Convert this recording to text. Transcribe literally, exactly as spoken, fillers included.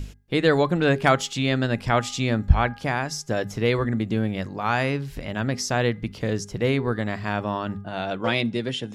Hey there, welcome to the Couch G M and the Couch G M podcast. Uh, today we're going to be doing it live, and I'm excited because today we're going to have on uh, Ryan Divish of